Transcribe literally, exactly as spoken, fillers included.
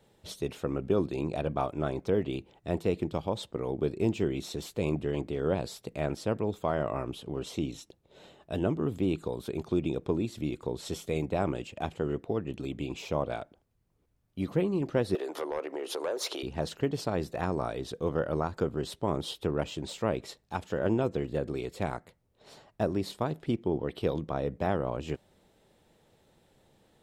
hoisted from a building at about nine thirty and taken to hospital with injuries sustained during the arrest, and several firearms were seized. A number of vehicles, including a police vehicle, sustained damage after reportedly being shot at. Ukrainian President Volodymyr Zelensky has criticized allies over a lack of response to Russian strikes after another deadly attack. At least five people were killed by a barrage of